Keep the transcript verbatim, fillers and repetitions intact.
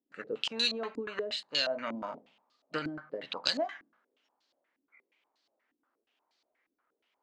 けど急に送り出してあの怒鳴ったりとかね。